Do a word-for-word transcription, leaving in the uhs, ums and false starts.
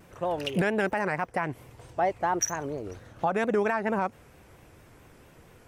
คลองเดินเดินไปทางไหนครับอาจารย์ไปตามทางนี้อยู่อ๋อเดินไปดูก็ได้ใช่ไหมครับ